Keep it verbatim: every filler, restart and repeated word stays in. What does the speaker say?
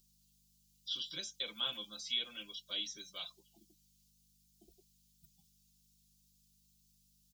Sus tres hermanos nacieron en los Países Bajos.